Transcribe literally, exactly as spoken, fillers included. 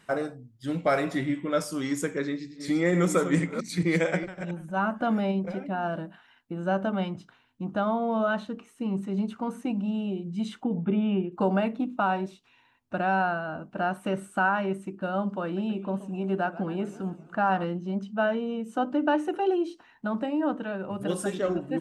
de um parente rico na Suíça que a gente tinha e não sabia que tinha. Exatamente, cara. Exatamente. Então, eu acho que sim, se a gente conseguir descobrir como é que faz para para acessar esse campo aí, conseguir lidar com isso, cara, a gente vai só ter, vai ser feliz. Não tem outra outra Você já saída. Vai ser ouviu